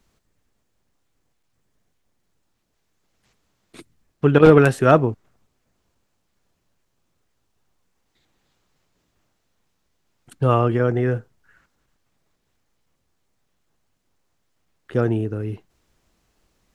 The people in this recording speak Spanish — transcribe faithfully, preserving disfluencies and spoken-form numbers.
Full de vuelta por la ciudad, po. No, qué bonito. Qué bonito, ahí.